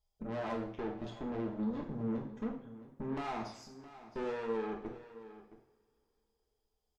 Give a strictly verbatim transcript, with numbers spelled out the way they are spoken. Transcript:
não é algo que eu costumo ouvir muito, mas é,